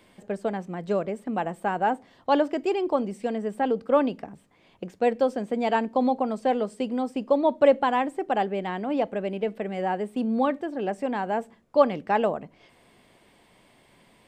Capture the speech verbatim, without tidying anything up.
las personas mayores, embarazadas o a los que tienen condiciones de salud crónicas. Expertos enseñarán cómo conocer los signos y cómo prepararse para el verano y a prevenir enfermedades y muertes relacionadas con el calor.